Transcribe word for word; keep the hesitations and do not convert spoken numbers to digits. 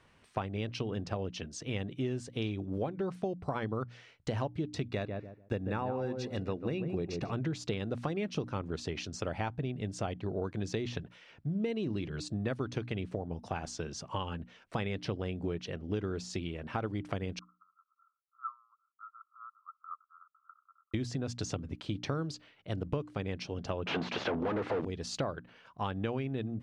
Financial Intelligence, and is a wonderful primer to help you to get the knowledge and the language to understand the financial conversations that are happening inside your organization. Many leaders never took any formal classes on financial language and literacy and how to read financial. Introducing us to some of the key terms, and the book Financial Intelligence, just a wonderful way to start on knowing and